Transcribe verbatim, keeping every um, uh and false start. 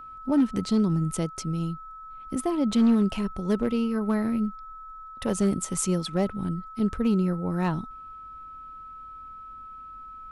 One of the gentlemen said to me, "Is that a genuine cap of Liberty you're wearing?" 'Twas Aunt Cecile's red one, and pretty near wore out.